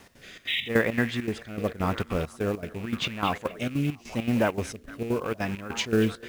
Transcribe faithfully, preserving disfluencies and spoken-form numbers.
Their energy is kind of like an octopus. They're like reaching out for anything that will support or that nurtures